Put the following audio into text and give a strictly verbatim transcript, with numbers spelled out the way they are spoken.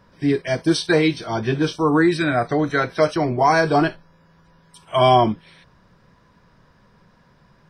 the, at this stage. I did this for a reason, and I told you I'd touch on why I done it. Um,